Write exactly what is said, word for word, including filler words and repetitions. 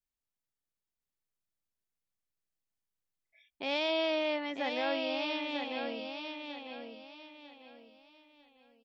¡Eh! Me salió bien, me salió bien.